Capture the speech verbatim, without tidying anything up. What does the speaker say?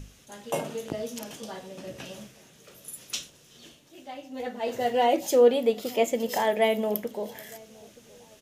बाकी complete guys मैं आपको बाद में करती हूँ। गाइस मेरा भाई कर रहा है चोरी, देखिए कैसे निकाल रहा है नोट को।